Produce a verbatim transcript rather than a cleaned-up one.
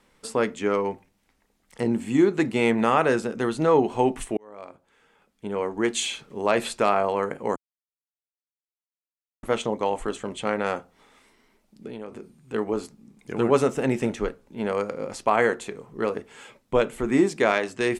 just like Joe, and viewed the game not as, there was no hope for a, you know, a rich lifestyle or, or professional golfers from China. You know, the, there was, there wasn't anything to it, you know, aspire to really. But for these guys, they